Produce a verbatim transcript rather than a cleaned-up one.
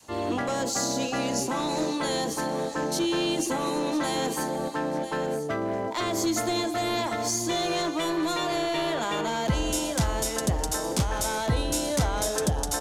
but she's homeless, she's homeless. As she stands there singing for money, la la dee, la dee, la, la la dee, la, la.